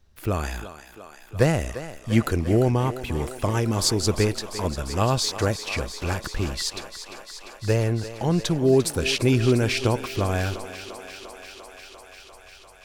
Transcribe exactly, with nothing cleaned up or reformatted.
Flyer. There, you can warm up your thigh muscles a bit on the last stretch of Black Piste. Then on towards the Schneehühnerstock Flyer.